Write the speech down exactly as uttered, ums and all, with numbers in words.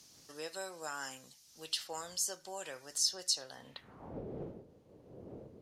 The river Rhine, which forms the border with Switzerland.